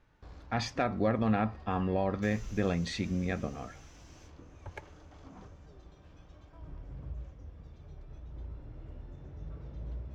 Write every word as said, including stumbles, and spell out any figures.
Ha estat guardonat amb l'Orde de la Insígnia d'Honor.